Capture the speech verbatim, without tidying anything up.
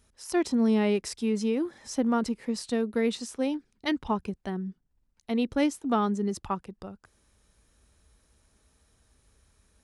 "Certainly I excuse you," said Monte Cristo graciously, "and pocket them." And he placed the bonds in his pocketbook.